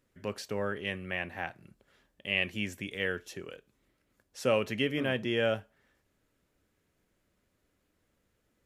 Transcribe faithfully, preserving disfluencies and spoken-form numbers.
bookstore in Manhattan, and he's the heir to it. So to give you an idea,